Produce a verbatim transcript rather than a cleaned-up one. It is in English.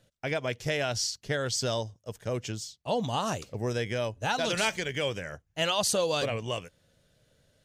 I got my chaos carousel of coaches. Oh, my. Of where they go. That now, looks, they're not going to go there. And also, uh, but I would love it.